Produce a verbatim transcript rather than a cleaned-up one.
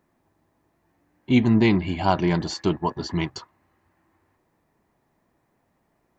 Even then he hardly understood what this meant.